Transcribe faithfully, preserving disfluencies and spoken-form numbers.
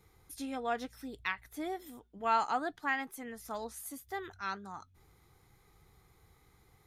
geologically active, while other planets in the Solar System are not.